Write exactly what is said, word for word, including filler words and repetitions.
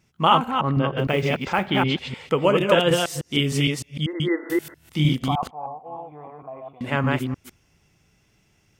mark on the, the basic package, but what it does is, is you give the platform all your information, how much